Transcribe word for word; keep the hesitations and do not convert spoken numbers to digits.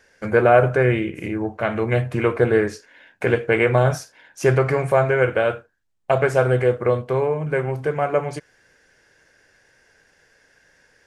del arte y, y buscando un estilo que les, que les pegue más. Siento que un fan de verdad, a pesar de que de pronto le guste más la música,